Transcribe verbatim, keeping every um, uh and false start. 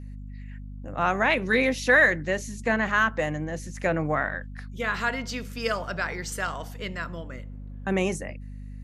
All right, reassured this is going to happen and this is going to work. Yeah. How did you feel about yourself in that moment? Amazing.